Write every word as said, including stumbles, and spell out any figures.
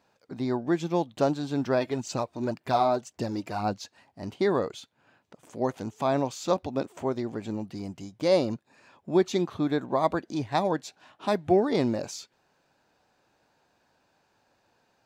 the original Dungeons and Dragons supplement Gods, Demigods, and Heroes, the fourth and final supplement for the original D and D game, which included Robert E. Howard's Hyborian myths.